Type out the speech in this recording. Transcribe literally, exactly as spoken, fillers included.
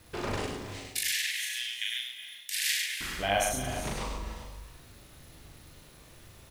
Last man.